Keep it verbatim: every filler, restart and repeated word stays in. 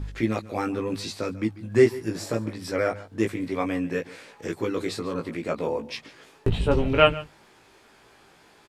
fino a quando non si stabilizzerà definitivamente eh, quello che è stato ratificato oggi. C'è stato un gran